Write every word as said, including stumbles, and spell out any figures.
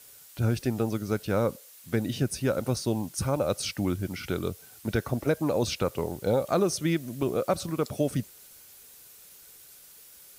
da habe ich denen dann so gesagt, ja, wenn ich jetzt hier einfach so einen Zahnarztstuhl hinstelle, mit der kompletten Ausstattung, ja, alles wie absoluter Profi.